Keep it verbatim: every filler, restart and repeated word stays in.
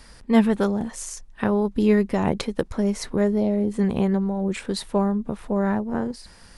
Nevertheless, I will be your guide to the place where there is an animal which was formed before I was.